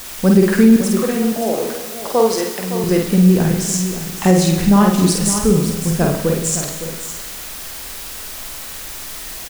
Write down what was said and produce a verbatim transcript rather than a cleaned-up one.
When the cream is put in the mold, close it and move it in the ice, as you cannot use a spoon without waste.